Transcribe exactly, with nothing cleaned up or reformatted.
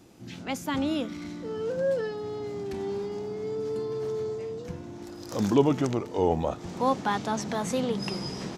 We staan hier. Een bloemetje voor oma. Opa, dat is basilicum.